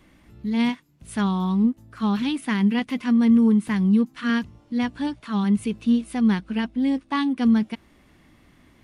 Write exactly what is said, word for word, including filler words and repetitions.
และสองขอให้ศาลรัฐธรรมนูญสั่งยุบพรรคและเพิกถอนสิทธิสมัครรับเลือกตั้งกรรมการ